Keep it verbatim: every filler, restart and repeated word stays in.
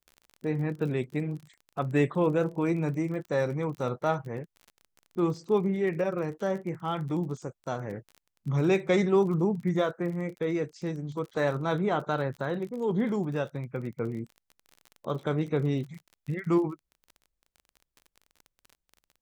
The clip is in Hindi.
ते हैं तो, लेकिन अब देखो अगर कोई नदी में तैरने उतरता है तो उसको भी ये डर रहता है कि हाँ डूब सकता है। भले कई लोग डूब भी जाते हैं, कई अच्छे जिनको तैरना भी आता रहता है, लेकिन वो भी डूब जाते हैं कभी कभी। और कभी कभी भी डूब।